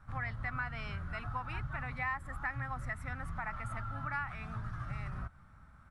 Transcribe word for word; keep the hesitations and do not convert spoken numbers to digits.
por el tema de, del COVID, pero ya se están negociaciones para que se cubra en, en